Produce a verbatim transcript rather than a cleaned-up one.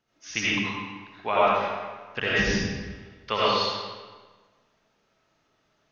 cinco, cuatro, tres, dos,